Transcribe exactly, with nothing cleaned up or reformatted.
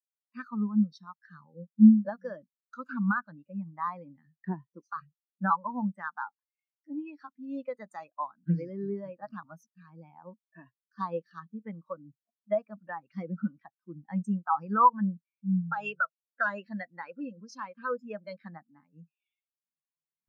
ถ้าเขารู้ว่าหนูชอบเขาแล้วเกิดเขาทำมากกว่านี้ก็ยังได้เลยนะถูกปะน้องก็คงจะแบบก็นี่ครับพี่ก็จะใจอ่อนไปเรื่อยๆก็ถามว่าสุดท้ายแล้วใครคะที่เป็นคนได้กำไรใครเป็นคนขาดทุนจริงๆต่อให้โลกมันไปแบบไกลขนาดไหนผู้หญิงผู้ชายเท่าเทียมกันขนาดไหน